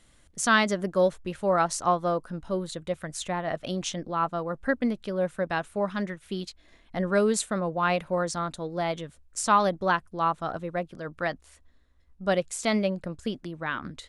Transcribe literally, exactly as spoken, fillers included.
The sides of the gulf before us, although composed of different strata of ancient lava, were perpendicular for about four hundred feet and rose from a wide horizontal ledge of solid black lava of irregular breadth, but extending completely round.